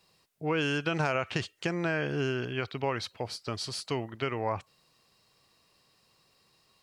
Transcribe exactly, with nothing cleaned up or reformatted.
Och i den här artikeln i Göteborgs-Posten så stod det då att